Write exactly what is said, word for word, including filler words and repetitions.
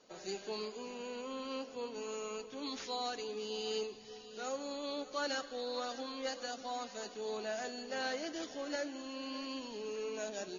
أَنفُسِكُمْ إِن كُنتُمْ صَارِمِينَ فَانطَلَقُوا وَهُمْ يَتَخَافَتُونَ أَلَّا يَدْخُلَنَّهَا